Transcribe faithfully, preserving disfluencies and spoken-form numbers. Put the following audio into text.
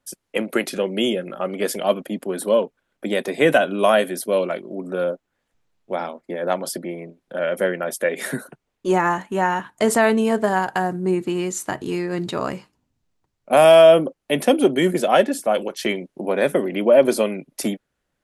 imprinted on me, and I'm guessing other people as well. But yeah, to hear that live as well, like all the wow, yeah, that must have been a very nice day. Yeah, yeah. Is there any other um, movies that you enjoy? Um, in terms of movies, I just like watching whatever really, whatever's on T V.